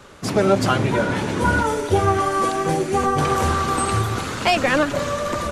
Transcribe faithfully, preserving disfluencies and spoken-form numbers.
Spend enough time together. Hey, Grandma.